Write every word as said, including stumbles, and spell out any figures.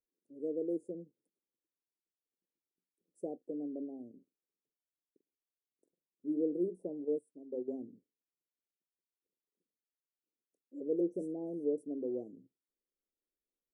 Revelation chapter number nine. We will read from verse number one. Revelation nine, verse number one.